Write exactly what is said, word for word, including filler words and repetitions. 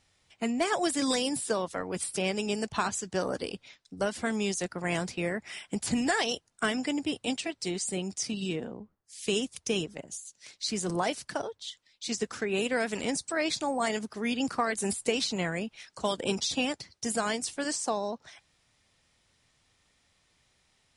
And that was Elaine Silver with Standing in the Possibility. Love her music around here. And tonight, I'm going to be introducing to you Faith Davis. She's a life coach. She's the creator of an inspirational line of greeting cards and stationery called Enchant Designs for the Soul.